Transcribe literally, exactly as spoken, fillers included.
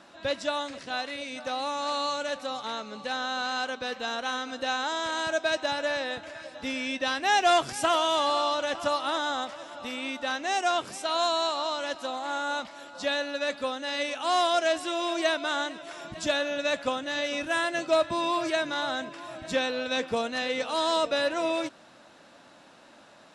به جان خریدار تو ام در به درم در به دره دیدن رخسار تو ام دیدن رخسار تو ام جلوه کن ای آرزوی من جلوه کن ای رنگ و بوی من جلوه کن ای آبروی